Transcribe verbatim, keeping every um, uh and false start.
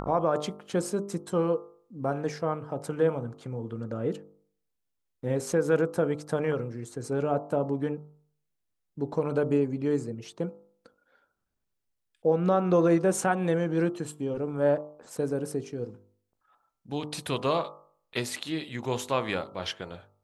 Abi açıkçası Tito ben de şu an hatırlayamadım kim olduğuna dair. E, Sezar'ı tabii ki tanıyorum Jules Sezar'ı. Hatta bugün bu konuda bir video izlemiştim. Ondan dolayı da senle mi Brutus diyorum ve Sezar'ı seçiyorum. Bu Tito da eski Yugoslavya başkanı.